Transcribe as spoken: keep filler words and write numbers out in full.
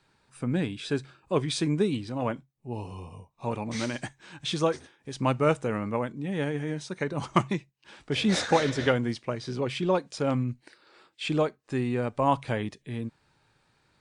for me. She says, oh, have you seen these? And I went, whoa, hold on a minute. She's like, it's my birthday, remember? I went, yeah, yeah, yeah, it's okay, don't worry. But she's quite into going to these places. Well, she liked um, she liked the uh, barcade in